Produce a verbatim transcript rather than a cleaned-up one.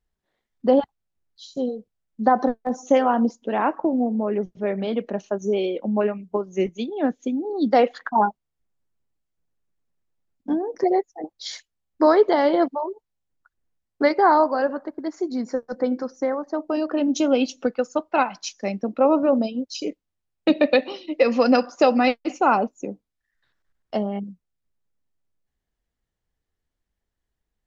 De repente, dá pra, sei lá, misturar com o molho vermelho pra fazer um molho rosézinho, assim, e daí ficar. Hum, interessante. Boa ideia, vou. Legal, agora eu vou ter que decidir se eu tento o seu ou se eu ponho o creme de leite, porque eu sou prática, então provavelmente eu vou na opção mais fácil. É,